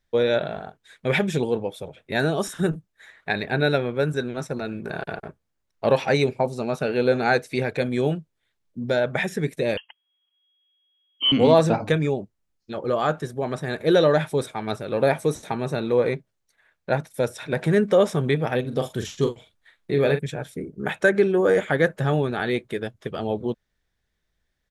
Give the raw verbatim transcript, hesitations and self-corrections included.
وما بحبش الغربة بصراحة، يعني أنا أصلا يعني أنا لما بنزل مثلا أروح أي محافظة مثلا غير اللي أنا قاعد فيها كام يوم، ب- بحس باكتئاب. والله امم العظيم فاهم. كام يوم. لو لو قعدت أسبوع مثلا، إلا لو رايح فسحة مثلا، لو رايح فسحة مثلا اللي هو إيه، رايح تتفسح. لكن أنت أصلا بيبقى عليك ضغط الشغل، بيبقى عليك مش عارف إيه، محتاج اللي هو إيه، حاجات تهون عليك كده تبقى موجود.